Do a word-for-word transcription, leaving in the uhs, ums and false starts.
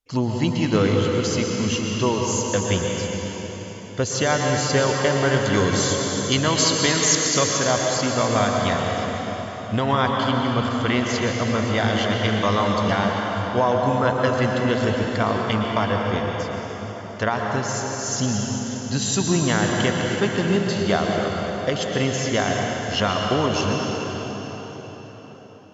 Capítulo vinte e dois, versículos doze a vinte. Passear no céu é maravilhoso, e não se pense que só será possível lá adiante. Não há aqui nenhuma referência a uma viagem em balão de ar ou alguma aventura radical em parapente. Trata-se, sim, de sublinhar que é perfeitamente viável experienciar, já hoje,